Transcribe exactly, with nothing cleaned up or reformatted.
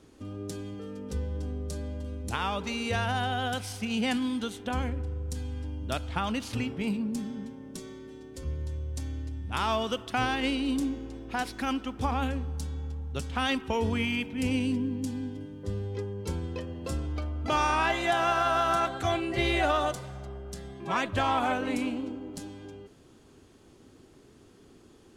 Now the hacienda's dark, the town is sleeping. Now the time has come to part, the time for weeping. Vaya con Dios, my darling.